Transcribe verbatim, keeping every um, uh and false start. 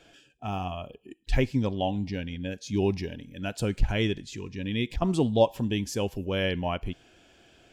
uh, taking the long journey, and that's your journey, and that's okay that it's your journey. And it comes a lot from being self-aware, in my opinion.